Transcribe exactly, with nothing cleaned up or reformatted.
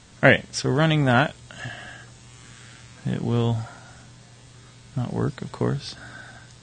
Alright, so running that, it will not work, of course.